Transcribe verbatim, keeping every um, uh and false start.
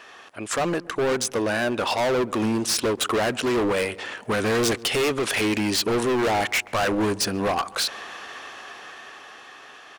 And from it towards the land a hollow gleam slopes gradually away, where there is a cave of Hades overarched by woods and rocks.